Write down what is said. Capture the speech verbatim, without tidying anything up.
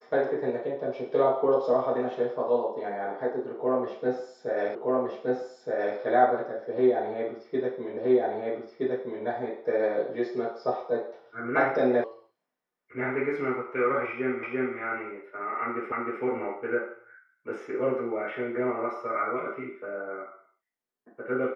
حتة انك انت مش بتلعب كورة بصراحة دي انا شايفها غلط، يعني يعني حتة الكورة مش بس الكورة مش بس كلعبة ترفيهية، يعني هي بتفيدك من هي يعني هي بتفيدك من ناحية جسمك صحتك. أنا من ناحيه حتى انك من ناحيه الجسم، انا كنت بروح الجيم الجيم يعني، فعندي عندي فورمه وكده. بس برضه عشان الجامعه مأثر على وقتي ف... فتقدر